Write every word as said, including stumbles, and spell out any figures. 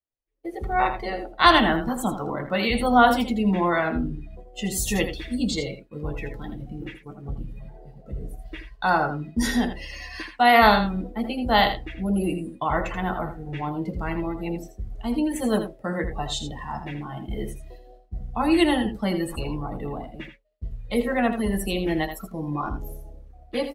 Is it proactive? I don't know. That's not the word, but it allows you to be more um, just strategic with what you're playing. I think that's what I'm looking for. I hope it is. Um, but um, I think that when you are trying to or wanting to buy more games, I think this is a perfect question to have in mind is, are you going to play this game right away? If you're going to play this game in the next couple of months, if